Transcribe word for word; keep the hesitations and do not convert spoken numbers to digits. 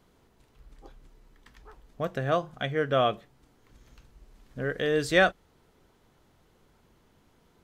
What the hell? I hear a dog. There is, yep.